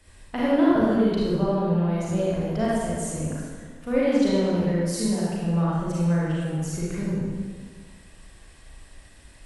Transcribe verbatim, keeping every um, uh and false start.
I have not alluded to the volume noise made by the death's head sphinx, for it is generally heard soon after the moth has emerged from its cocoon.